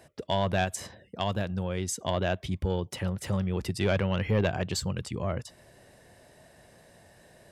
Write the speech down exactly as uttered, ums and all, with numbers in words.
all that all that noise, all that people tell, telling me what to do. I don't want to hear that. I just want to do art.